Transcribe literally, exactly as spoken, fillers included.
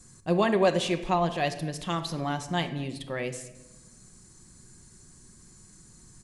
I wonder whether she apologized to Miss Thompson last night, mused Grace.